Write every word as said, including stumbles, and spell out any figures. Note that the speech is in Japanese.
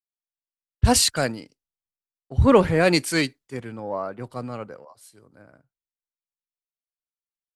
確かに。お風呂部屋についてるのは旅館ならではっすよね。